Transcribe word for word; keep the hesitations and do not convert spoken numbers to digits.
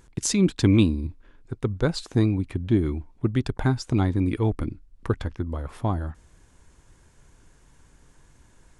It seemed to me that the best thing we could do would be to pass the night in the open, protected by a fire.